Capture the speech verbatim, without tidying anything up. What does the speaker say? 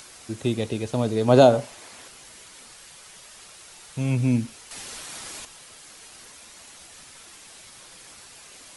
ठीक है ठीक है, समझ गए, मजा आ रहा। हम्म हम्म।